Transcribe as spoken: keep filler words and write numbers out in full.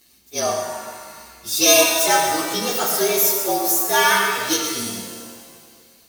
Jo. Že třeba v Burkině Faso je spousta dětí,